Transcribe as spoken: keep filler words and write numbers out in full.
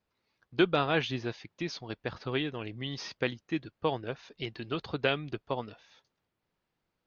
Deux barrages désaffectés sont répertoriés dans les municipalités de Portneuf et de Notre-Dame-de-Portneuf.